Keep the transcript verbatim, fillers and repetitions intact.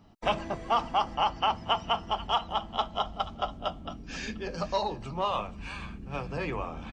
Oh, Damar. Uh, there you are.